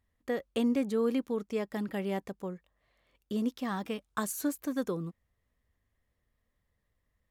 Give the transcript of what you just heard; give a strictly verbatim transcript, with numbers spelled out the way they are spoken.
ത്ത് എന്റെ ജോലി പൂർത്തിയാക്കാൻ കഴിയാത്തപ്പോൾ എനിക്ക് ആകെ അസ്വസ്ഥത തോന്നും.